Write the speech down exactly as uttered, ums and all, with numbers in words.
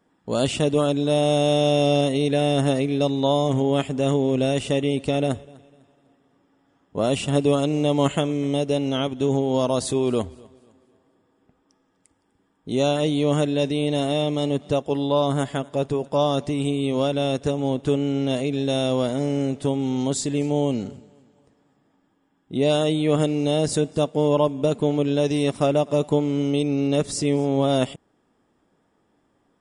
وأشهد أن لا إله إلا الله وحده لا شريك له وأشهد أن محمدًا عبده ورسوله يا أيها الذين آمنوا اتقوا الله حق تقاته ولا تموتن إلا وأنتم مسلمون يا أيها الناس اتقوا ربكم الذي خلقكم من نفس واحدة